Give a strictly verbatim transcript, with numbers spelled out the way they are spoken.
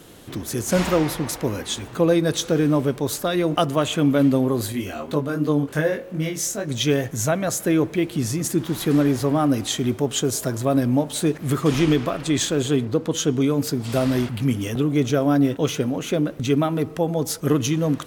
Centra usług społecznych. Kolejne cztery nowe powstają, a dwa się będą rozwijały. To będą te miejsca, gdzie zamiast tej opieki zinstytucjonalizowanej, czyli poprzez tak zwane mopsy, wychodzimy bardziej szerzej do potrzebujących w danej gminie. Drugie działanie osiem osiem, gdzie mamy pomoc rodzinom,